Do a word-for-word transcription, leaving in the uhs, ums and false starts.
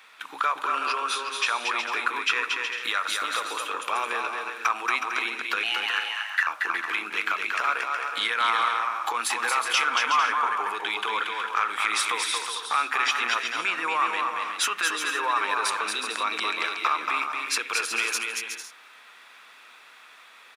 Cu capul în jos și-a murit pe cruce, iar Sfântul Apostol Pavel a murit prin tăierea capului, prin decapitare. Era considerat cel mai mare propovăduitor al lui Hristos. A încreștinat mii de oameni, sute de mii de oameni răspândind Evanghelia. Ambii se prăznuiesc